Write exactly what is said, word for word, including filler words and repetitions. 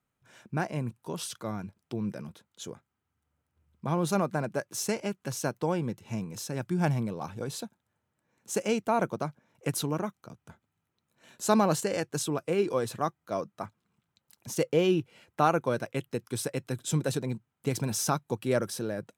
Mä en koskaan tuntenut sua. Mä haluan sanoa tämän, että se, että sä toimit hengessä ja pyhän hengen lahjoissa, se ei tarkoita, että sulla on rakkautta. Samalla se, että sulla ei olisi rakkautta, se ei tarkoita, ettetkö sä, että sun pitäisi jotenkin tiedätkö, mennä sakkokierrokselle, että